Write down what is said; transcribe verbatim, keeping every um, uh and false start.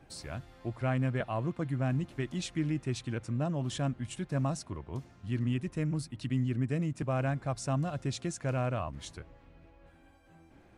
Rusya, Ukrayna ve Avrupa Güvenlik ve İşbirliği Teşkilatı'ndan oluşan Üçlü Temas Grubu, yirmi yedi Temmuz iki bin yirmiden itibaren kapsamlı ateşkes kararı almıştı.